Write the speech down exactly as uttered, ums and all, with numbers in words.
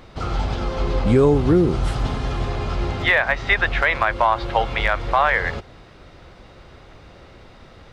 Yo, Roof. Yeah, I see the train. My boss told me I'm fired.